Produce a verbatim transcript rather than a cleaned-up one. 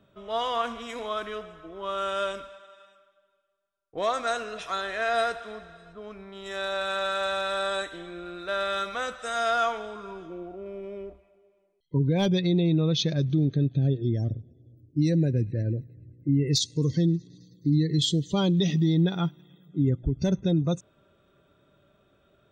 الله ورضوان وما الحياة الدنيا إلا متاع الغرور وقاد إني نرشى الدون كان تهي عيار إيا مددالة إيا إسقرحن إيا إسوفان لحدي نأه إيا كترتن بط